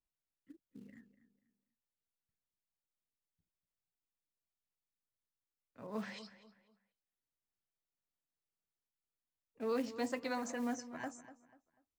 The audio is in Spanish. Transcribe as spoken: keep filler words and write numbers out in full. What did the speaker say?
Uy, uy, pensé que iba a ser más fácil.